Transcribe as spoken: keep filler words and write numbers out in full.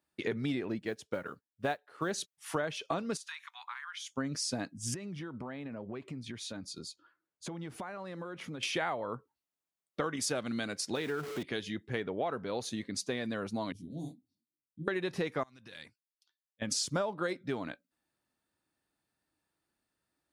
immediately gets better. That crisp, fresh, unmistakable Irish Spring scent zings your brain and awakens your senses. So when you finally emerge from the shower thirty-seven minutes later, because you pay the water bill so you can stay in there as long as you want, you're ready to take on the day and smell great doing it.